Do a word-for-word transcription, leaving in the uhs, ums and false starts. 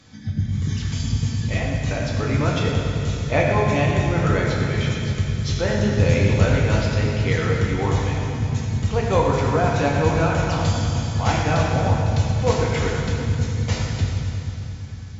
And that's pretty much it. Echo Canyon River Expeditions. Spend a day letting us take care of your family. Click over to raft echo dot com. Find out more. Book a trip.